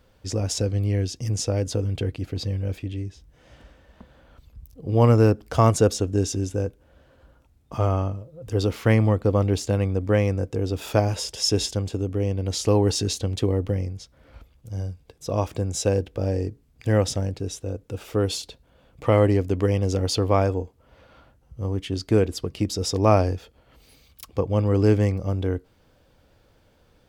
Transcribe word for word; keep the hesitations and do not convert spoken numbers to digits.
these last seven years inside southern Turkey for Syrian refugees. One of the concepts of this is that uh, there's a framework of understanding the brain, that there's a fast system to the brain and a slower system to our brains. And it's often said by neuroscientists that the first priority of the brain is our survival, which is good. It's what keeps us alive. But when we're living under